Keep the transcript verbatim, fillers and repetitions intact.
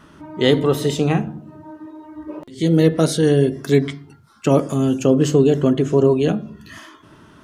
यही प्रोसेसिंग है। देखिए मेरे पास क्रेडिट चौबीस हो गया, ट्वेंटी फोर हो गया।